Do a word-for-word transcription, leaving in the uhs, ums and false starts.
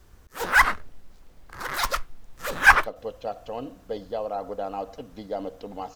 ከብቶቻቸውን በየአውራ ጎዳናው ጥግ እያመጡ